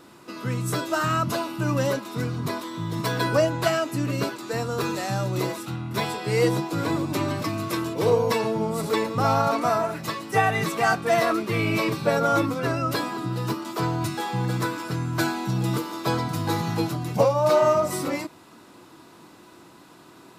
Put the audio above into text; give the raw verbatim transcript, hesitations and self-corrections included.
Preached the Bible through and through. Went down to the devil, now his preaching days are through. Oh, sweet mama, daddy's got them deep bellum blues.